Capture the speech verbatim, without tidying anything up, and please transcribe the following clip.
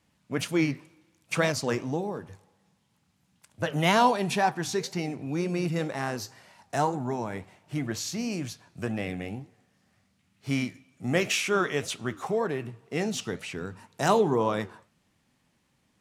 which we translate Lord. But now in chapter sixteen, we meet him as El Roi. He receives the naming. He makes sure it's recorded in Scripture. El Roi,